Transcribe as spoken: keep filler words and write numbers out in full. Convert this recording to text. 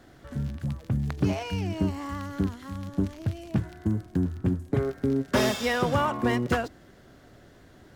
If you want me to